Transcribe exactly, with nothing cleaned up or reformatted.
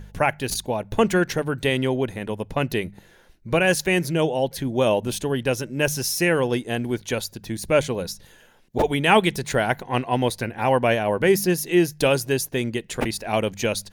Practice squad punter Trevor Daniel would handle the punting. But as fans know all too well, the story doesn't necessarily end with just the two specialists. What we now get to track on almost an hour-by-hour basis is, does this thing get traced out of just